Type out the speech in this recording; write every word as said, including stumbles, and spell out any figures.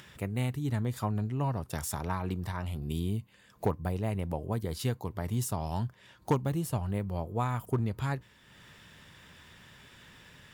กันแน่ที่จะทำให้เขานั้นรอดออกจากศาลาริมทางแห่งนี้กฎใบแรกเนี่ยบอกว่าอย่าเชื่อกฎใบที่สองกฎใบที่สองเนี่ยบอกว่าคุณเนี่ยพลาด